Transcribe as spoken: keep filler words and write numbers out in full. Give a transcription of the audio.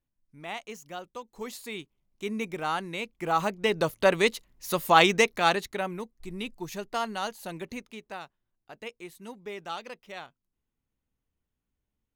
ਮੈਂ ਇਸ ਗੱਲ ਤੋਂ ਖੁਸ਼ ਸੀ ਕਿ ਨਿਗਰਾਨ ਨੇ ਗ੍ਰਾਹਕ ਦੇ ਦਫ਼ਤਰ ਵਿੱਚ ਸਫ਼ਾਈ ਦੇ ਕਾਰਜਕ੍ਰਮ ਨੂੰ ਕਿੰਨੀ ਕੁਸ਼ਲਤਾ ਨਾਲ ਸੰਗਠਿਤ ਕੀਤਾ ਅਤੇ ਇਸ ਨੂੰ ਬੇਦਾਗ਼ ਰੱਖਿਆ।